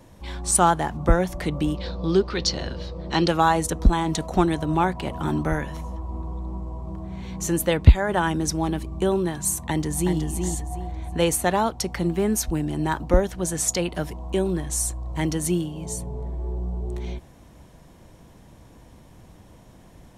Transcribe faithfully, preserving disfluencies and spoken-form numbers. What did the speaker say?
saw that birth could be lucrative, and devised a plan to corner the market on birth. Since their paradigm is one of illness and disease, and disease, they set out to convince women that birth was a state of illness and disease.